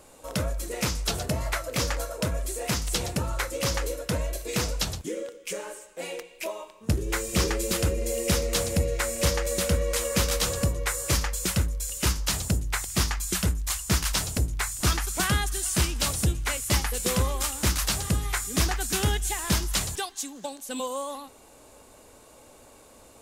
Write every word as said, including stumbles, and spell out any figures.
Some more.